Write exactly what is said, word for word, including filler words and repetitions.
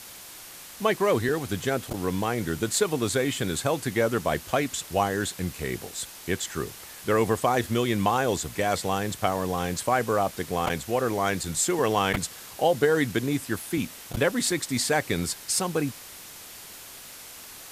Mike Rowe here with a gentle reminder that civilization is held together by pipes, wires, and cables. It's true. There are over five million miles of gas lines, power lines, fiber optic lines, water lines, and sewer lines, all buried beneath your feet. And every sixty seconds, somebody